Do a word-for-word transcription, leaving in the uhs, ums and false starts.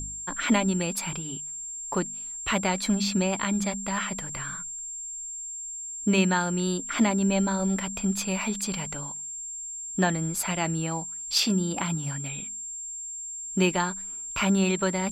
하나님의 자리 곧 바다 중심에 앉았다 하도다. 내 마음이 하나님의 마음 같은 채 할지라도 너는 사람이요 신이 아니오늘 내가 다니엘보다